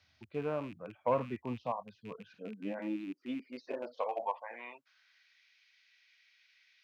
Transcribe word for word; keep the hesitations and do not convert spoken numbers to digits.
وكده م الحوار بيكون صعب سو س يعني في في سِنّة صعوبة فاهمني؟